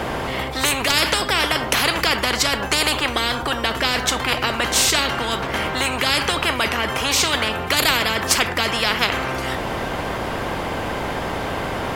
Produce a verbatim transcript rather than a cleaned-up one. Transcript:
लिंगायतों का अलग धर्म का दर्जा देने की मांग को नकार चुके अमित शाह को अब लिंगायतों के मठाधीशों ने करारा झटका दिया है।